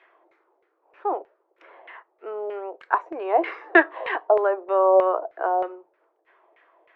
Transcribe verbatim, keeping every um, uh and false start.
Hm. Mm, asi nie, lebo um,